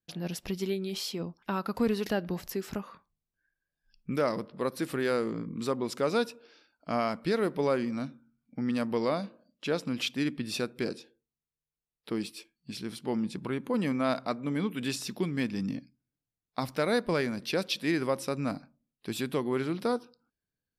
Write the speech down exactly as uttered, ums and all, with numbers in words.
распределение сил. А какой результат был в цифрах? Да, вот про цифры я забыл сказать. А первая половина у меня была час ноль четыре пятьдесят пять. То есть, если вы вспомните про Японию, на одну минуту десять секунд медленнее. А вторая половина час четыре двадцать один. То есть итоговый результат